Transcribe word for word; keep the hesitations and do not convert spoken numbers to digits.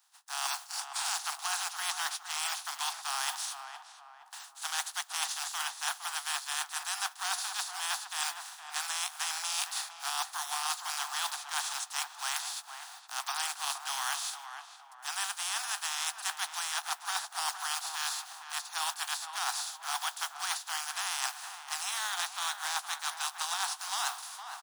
Um, some pleasantries are exchanged from both sides. Some expectations sort of set for the visit, and then the press is dismissed, and, and they, they meet uh, for a while when the real discussions take place uh, behind closed doors. And then at the end of the day, typically a, a press conference is, is held to discuss uh, what took place during the day. And, and here I saw a graphic of the, the last month.